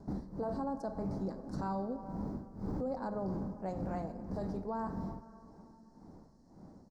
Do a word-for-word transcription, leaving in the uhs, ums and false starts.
แล้วถ้าเราจะไปเถียงเขาด้วยอารมณ์แรงๆเธอคิดว่า